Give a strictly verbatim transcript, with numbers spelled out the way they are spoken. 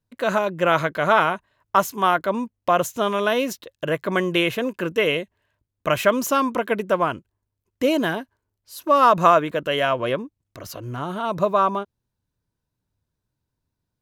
एकः ग्राहकः अस्माकं पर्सनलैस्ड् रेकमेण्डेशन् कृते प्रशंसां प्रकटितवान्, तेन स्वाभाविकतया वयं प्रसन्नाः अभवाम।